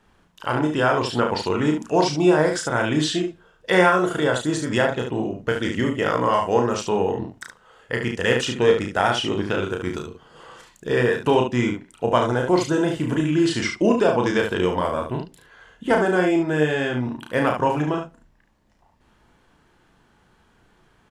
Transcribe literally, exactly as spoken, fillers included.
αν μη τι άλλο στην αποστολή, ως μία έξτρα λύση εάν χρειαστεί στη διάρκεια του παιχνιδιού και αν ο αγώνας το επιτρέψει, το επιτάσσει, ό,τι θέλετε πείτε το. Ε, το ότι ο Παναθηναϊκός δεν έχει βρει λύσεις ούτε από τη δεύτερη ομάδα του, για μένα είναι ένα πρόβλημα